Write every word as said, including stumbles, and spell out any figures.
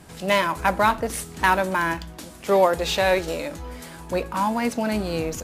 Now, I brought this out of my drawer to show you. We always want to use